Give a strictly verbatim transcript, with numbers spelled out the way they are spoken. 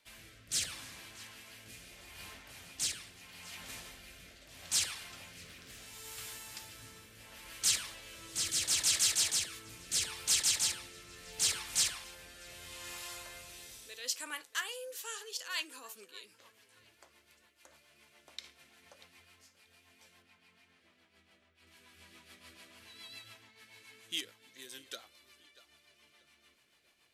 Mit euch kann man einfach nicht einkaufen gehen. Hier, wir sind da.